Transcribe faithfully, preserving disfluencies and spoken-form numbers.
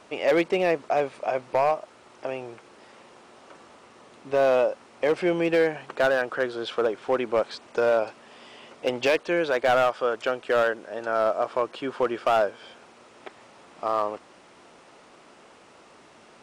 I mean, everything I've I've I've bought. I mean, the air fuel meter, got it on Craigslist for like forty bucks. The injectors I got off a junkyard and uh, off a Q forty-five. Um,